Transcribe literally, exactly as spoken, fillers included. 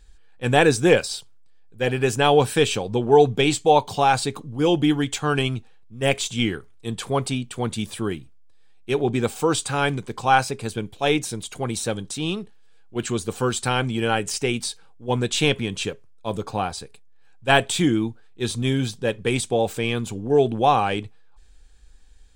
And that is this, that it is now official. The World Baseball Classic will be returning next year in twenty twenty-three. It will be the first time that the Classic has been played since twenty seventeen, which was the first time the United States won the championship of the Classic. That, too, is news that baseball fans worldwide